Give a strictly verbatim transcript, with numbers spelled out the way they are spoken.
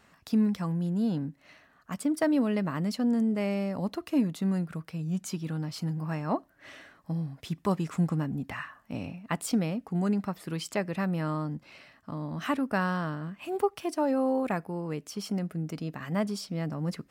김경미님, 아침잠이 원래 많으셨는데 어떻게 요즘은 그렇게 일찍 일어나시는 거예요? 어, 비법이 궁금합니다. 예, 아침에 굿모닝 팝스로 시작을 하면 어, 하루가 행복해져요 라고 외치시는 분들이 많아지시면 너무 좋겠어요.